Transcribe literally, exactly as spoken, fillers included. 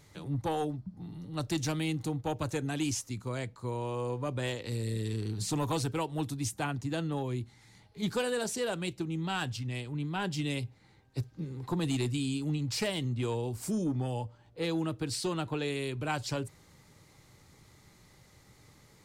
un po' un, un atteggiamento un po' paternalistico, ecco, vabbè, eh, sono cose però molto distanti da noi. Il Corriere della Sera mette un'immagine, un'immagine eh, come dire, di un incendio, fumo e una persona con le braccia alzate.